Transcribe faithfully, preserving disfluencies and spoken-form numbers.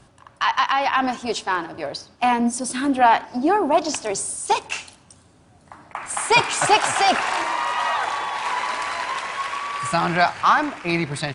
I, I, I'm a huge fan of yours. And Susandra, your register is sick. Sick, sick, sick. Cassandra, I'm eighty percent